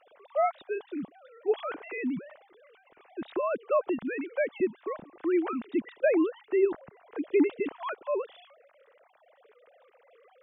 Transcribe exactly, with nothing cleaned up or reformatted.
System one N. The slide top is manufactured from three one six stainless steel and finished in high polish.